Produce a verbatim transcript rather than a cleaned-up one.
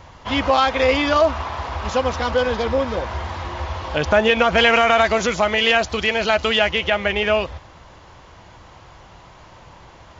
El equipo ha creído y somos campeones del mundo. Están yendo a celebrar ahora con sus familias. Tú tienes la tuya aquí, que han venido